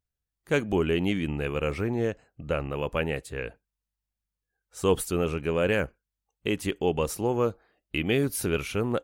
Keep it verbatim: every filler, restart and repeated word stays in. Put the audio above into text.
как более невинное выражение данного понятия. Собственно же говоря, эти оба слова имеют совершенно